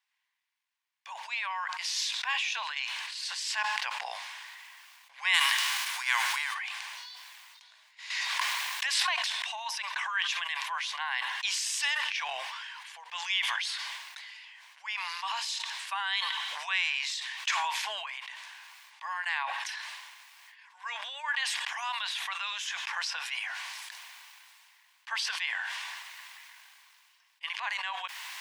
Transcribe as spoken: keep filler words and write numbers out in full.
But we are especially susceptible when we are weary. This makes Paul's encouragement in verse nine essential for believers. We must find ways to avoid burnout. Reward is promised for those who persevere. Persevere. Anybody know what